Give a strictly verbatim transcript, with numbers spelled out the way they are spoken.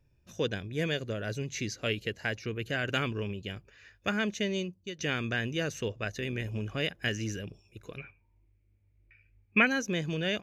خودم یه مقدار از اون چیزهایی که تجربه کردم رو میگم و همچنین یه جمع‌بندی از صحبت‌های مهمون‌های عزیزمون میکنم. من از مهمونای